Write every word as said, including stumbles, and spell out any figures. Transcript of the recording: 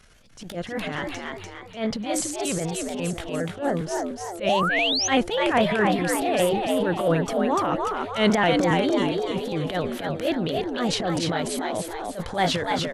to get her hat, and Miss Stevens came toward Rose, saying, I think I heard you say you were going to walk, and I believe, if you don't forbid me, I shall do myself the pleasure of